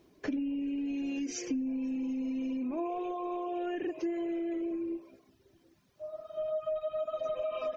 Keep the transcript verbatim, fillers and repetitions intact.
Christi morte,